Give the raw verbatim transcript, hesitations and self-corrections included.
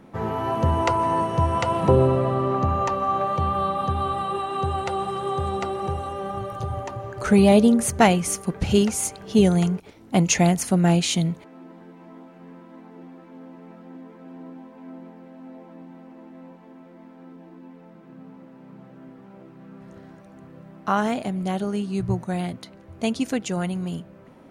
Creating space for peace, healing, and transformation. I am Natalie Ubel Grant. Thank you for joining me.